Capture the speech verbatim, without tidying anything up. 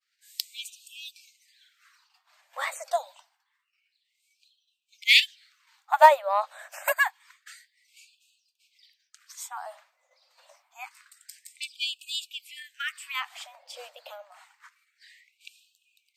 Where's the door? Oh, there you are. So, yeah. Please give your match reaction to the camera.